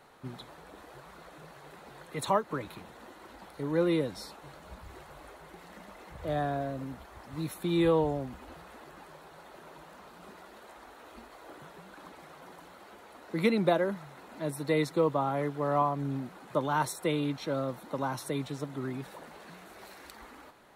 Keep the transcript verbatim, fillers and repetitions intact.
And it's heartbreaking. It really is. And we feel we're getting better as the days go by. We're on the last stage of the last stages of grief.